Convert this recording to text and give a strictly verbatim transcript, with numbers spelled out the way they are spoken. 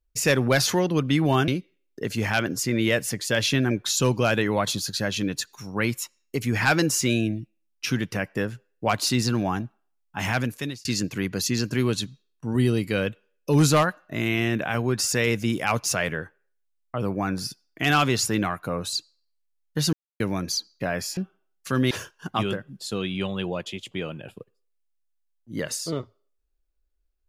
said Westworld would be one. If you haven't seen it yet, Succession. I'm so glad that you're watching Succession. It's great. If you haven't seen True Detective, watch season one. I haven't finished season three, but season three was really good. Ozark, and I would say The Outsider are the ones, and obviously Narcos. There's some good ones, guys, for me out you, there. So you only watch H B O and Netflix? Yes. Mm.